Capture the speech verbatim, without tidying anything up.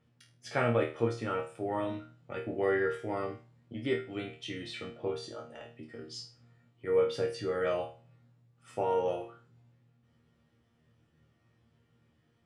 it's kind of like posting on a forum, like a Warrior forum. You get link juice from posting on that because your website's U R L follow